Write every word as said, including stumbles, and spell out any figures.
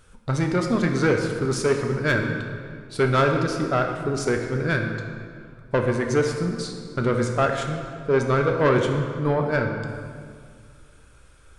As he does not exist for the sake of an end, so neither does he act for the sake of an end. Of his existence and of his action there is neither origin nor end.